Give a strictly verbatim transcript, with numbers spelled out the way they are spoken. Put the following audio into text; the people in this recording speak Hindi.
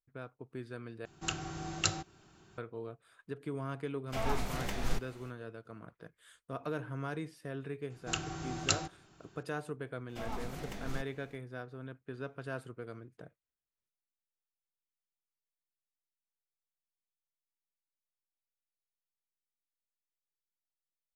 पे आपको पिज्ज़ा मिल जाएगा, फर्क होगा। जबकि वहाँ के लोग हमसे पाँच गुना दस गुना ज़्यादा कमाते हैं। तो अगर हमारी सैलरी के हिसाब से पिज़्ज़ा पचास रुपए का मिलना चाहिए, मतलब अमेरिका के हिसाब से उन्हें पिज़्ज़ा पचास रुपए का मिलता है।